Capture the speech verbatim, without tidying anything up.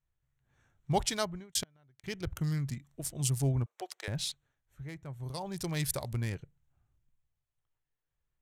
Mocht je nou benieuwd zijn naar de GridLab community of onze volgende podcast, vergeet dan vooral niet om even te abonneren.